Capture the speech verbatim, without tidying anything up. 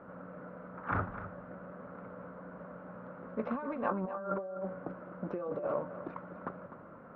It's having a marble dildo.